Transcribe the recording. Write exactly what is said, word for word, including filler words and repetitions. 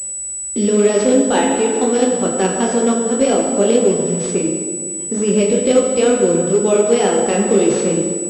ল'ৰাজন পাৰ্টিৰ সময়ত হতাশাজনকভাৱে অকলে বহি আছিল যিহেতু তেওঁক তেওঁৰ বন্ধুবৰ্গই আওকাণ কৰিছিল।